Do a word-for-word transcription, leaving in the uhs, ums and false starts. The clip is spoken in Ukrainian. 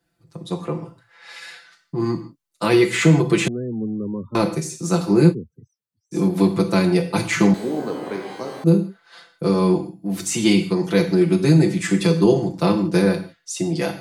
Там, зокрема. А якщо ми починаємо намагатись заглибитись в питання, а чому, наприклад, в цієї конкретної людини відчуття дому там, де сім'я?